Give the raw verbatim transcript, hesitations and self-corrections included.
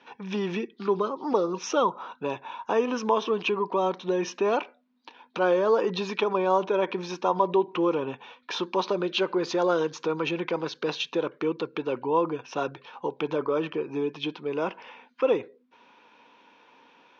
vive numa mansão, né? Aí eles mostram o antigo quarto da Esther para ela e dizem que amanhã ela terá que visitar uma doutora, né? Que supostamente já conhecia ela antes, então eu imagino que é uma espécie de terapeuta pedagoga, sabe? Ou pedagógica, deveria ter dito melhor. Por aí.